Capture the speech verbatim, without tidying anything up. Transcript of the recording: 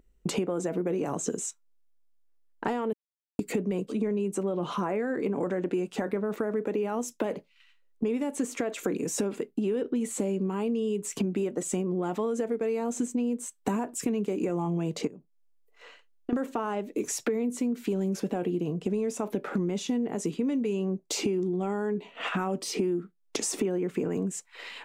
table as everybody else's. I honestly you could make your needs a little higher in order to be a caregiver for everybody else, but maybe that's a stretch for you. So if you at least say my needs can be at the same level as everybody else's needs, that's going to get you a long way too. Number five, experiencing feelings without eating, giving yourself the permission as a human being to learn how to just feel your feelings.